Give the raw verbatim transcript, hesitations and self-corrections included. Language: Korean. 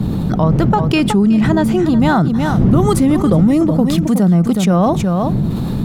어, 뜻밖의 좋은 일 하나 생기면 너무 재밌고 너무 행복하고 기쁘잖아요. 그쵸?